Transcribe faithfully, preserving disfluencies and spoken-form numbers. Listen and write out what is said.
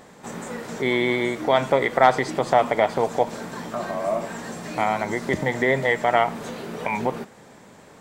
i-kuan to, i-process to sa taga-suko. Oo. Uh, nag-request mig D N A para ambot.